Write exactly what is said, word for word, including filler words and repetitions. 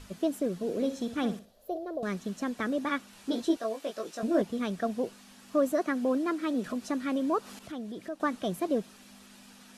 Phiên xử vụ Lê Chí Thành, sinh năm một nghìn chín trăm tám mươi ba, bị truy tố về tội chống người thi hành công vụ. Hồi giữa tháng bốn năm hai nghìn không trăm hai mươi mốt, Thành bị cơ quan cảnh sát điều